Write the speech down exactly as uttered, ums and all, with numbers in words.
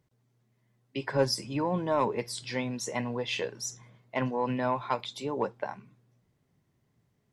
Because you'll know its dreams and wishes, and will know how to deal with them.